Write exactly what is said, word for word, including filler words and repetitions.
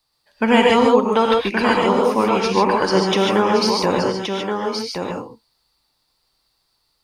Redl would not become known for his work as a journalist though.